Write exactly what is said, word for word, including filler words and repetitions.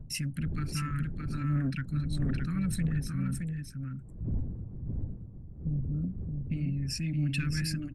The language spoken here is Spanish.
Siempre pasa, siempre pasa otra cosa, sobre todo los fines de semana. Fines de semana. Uh -huh, uh -huh. Y sí, muchas sí, veces no